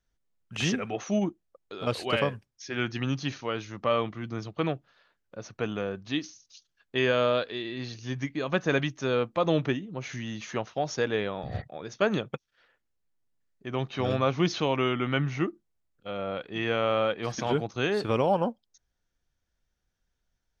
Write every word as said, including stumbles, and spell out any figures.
C'est G? l'amour fou. Euh, Ah, c'est ta Ouais, femme. c'est le diminutif. Ouais, je veux pas non plus donner son prénom. Elle s'appelle euh, Jace. Et, euh, et je l'ai dé- en fait, elle habite euh, pas dans mon pays. Moi, je suis, je suis en France, elle est en, en Espagne. Et donc, on Ouais. a joué sur le, le même jeu. Euh, et, euh, et C'est on s'est quel jeu? rencontrés. C'est Valorant, non?